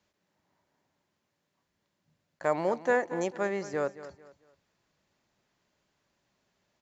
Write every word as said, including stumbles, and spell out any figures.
кому то не повезет